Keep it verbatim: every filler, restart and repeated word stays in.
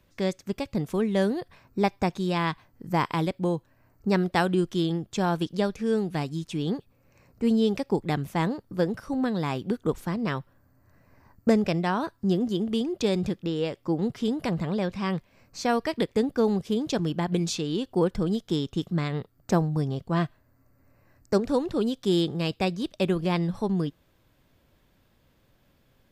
kết với các thành phố lớn Latakia và Aleppo nhằm tạo điều kiện cho việc giao thương và di chuyển. Tuy nhiên, các cuộc đàm phán vẫn không mang lại bước đột phá nào. Bên cạnh đó, những diễn biến trên thực địa cũng khiến căng thẳng leo thang sau các đợt tấn công khiến cho mười ba binh sĩ của Thổ Nhĩ Kỳ thiệt mạng trong mười ngày qua. Tổng thống Thổ Nhĩ Kỳ ngài Tayyip Erdogan hôm mười